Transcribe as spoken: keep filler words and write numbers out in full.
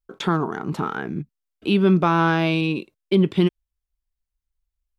turnaround time. Even by independent